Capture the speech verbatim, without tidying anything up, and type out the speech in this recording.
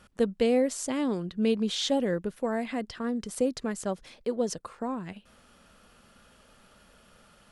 The bare sound made me shudder before I had time to say to myself it was a cry.